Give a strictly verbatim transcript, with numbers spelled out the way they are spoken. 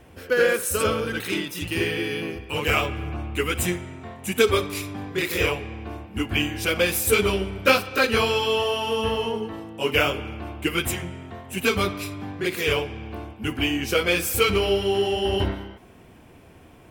Personne ne critiquait. En garde, que veux-tu? Tu te moques, mécréant. N'oublie jamais ce nom, D'Artagnan. En garde, que veux-tu? Tu te moques, mécréant. N'oublie jamais ce nom.